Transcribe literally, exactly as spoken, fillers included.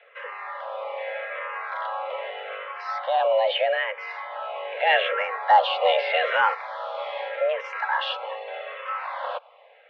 С кем начинать каждый дачный сезон не страшно.